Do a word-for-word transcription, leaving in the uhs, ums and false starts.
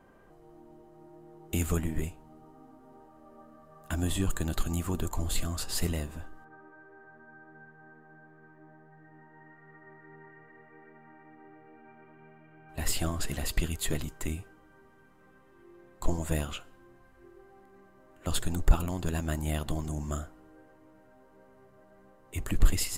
évoluer à mesure que notre niveau de conscience s'élève. La science et la spiritualité convergent lorsque nous parlons de la manière dont nos mains, et plus précisément